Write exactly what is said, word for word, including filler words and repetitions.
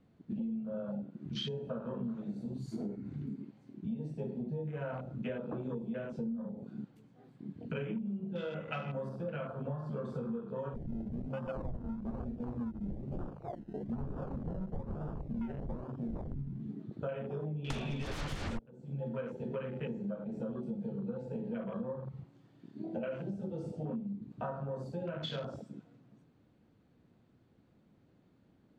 prin jertfa Domnului Iisus este puterea de a trăi o viață nouă. Trăim încă atmosfera frumoaselor sărbători, care de unii simt nevoia să se corecteze. Dacă îi salut în felul ăsta, e treaba lor. Dar aș vrea să vă spun, atmosfera aceasta